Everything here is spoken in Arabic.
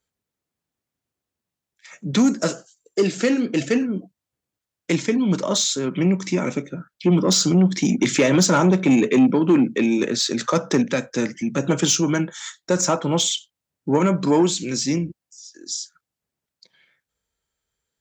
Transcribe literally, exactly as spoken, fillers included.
dude أ الفيلم الفيلم الفيلم متقص منه كتير على فكرة، الفيلم متقص منه كتير، ف يعني مثلًا عندك ال ال برضه ال ال الس الcut بتاعة الباتمان فيرسس سوبرمان تلات ساعات ونُص Warner Bros منزّلين س س